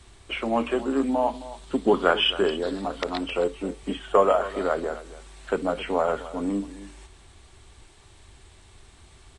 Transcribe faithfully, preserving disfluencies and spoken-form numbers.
شما که ببینید ما تو گذشته، یعنی مثلا شاید تو بیست سال اخیر اگر خدمت شما عرض کنیم،